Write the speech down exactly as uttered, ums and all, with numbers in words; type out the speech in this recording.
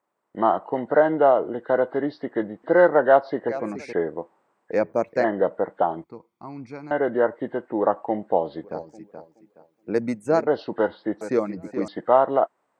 ma comprenda le caratteristiche di tre ragazzi che conoscevo e appartenga pertanto a un genere di architettura composita. Le bizzarre superstizioni di cui si parla